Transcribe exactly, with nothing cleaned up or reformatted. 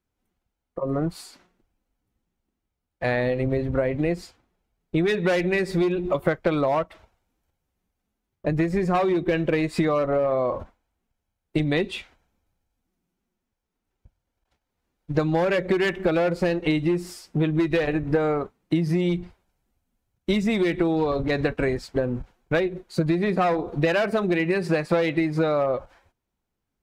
tolerance and image brightness. Image brightness will affect a lot, and this is how you can trace your uh, image. The more accurate colors and edges will be there, the easy easy way to uh, get the trace done, right? So this is how, there are some gradients, that's why it is uh,